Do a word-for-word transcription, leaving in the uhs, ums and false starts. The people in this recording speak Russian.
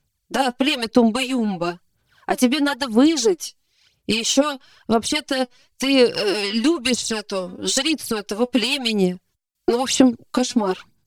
Да, племя Тумба-Юмба. А тебе надо выжить. И еще, вообще-то, ты э, любишь эту жрицу этого племени. Ну, в общем, кошмар.